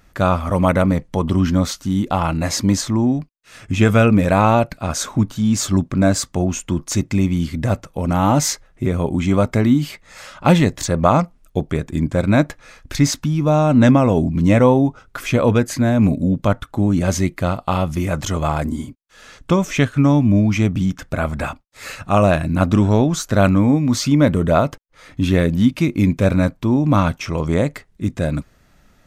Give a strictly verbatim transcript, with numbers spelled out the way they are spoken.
hromadami podružností a nesmyslů, že velmi rád a s chutí slupne spoustu citlivých dat o nás, jeho uživatelích, a že třeba, opět internet, přispívá nemalou měrou k všeobecnému úpadku jazyka a vyjadřování. To všechno může být pravda. Ale na druhou stranu musíme dodat, že díky internetu má člověk, i ten